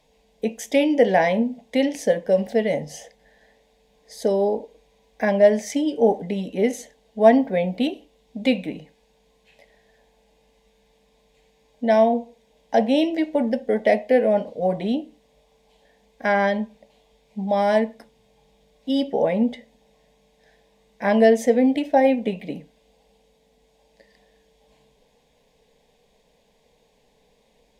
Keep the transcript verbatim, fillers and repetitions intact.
extend the line till circumference. So angle C O D is one hundred twenty degree. Now again we put the protractor on O D and mark E point, angle seventy-five degree.